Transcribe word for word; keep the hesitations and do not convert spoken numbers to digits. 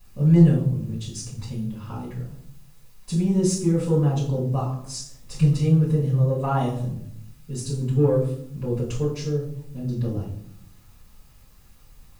a minnow in which is contained a hydra, to be this fearful magical box, to contain within him a leviathan, is to the dwarf both a torture and a delight.